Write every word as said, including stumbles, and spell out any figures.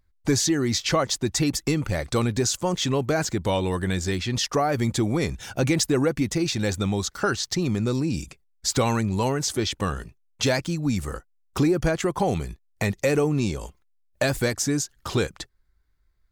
The series charts the tape's impact on a dysfunctional basketball organization striving to win against their reputation as the most cursed team in the league. Starring Lawrence Fishburne, Jackie Weaver, Cleopatra Coleman, and Ed O'Neill. F X's Clipped.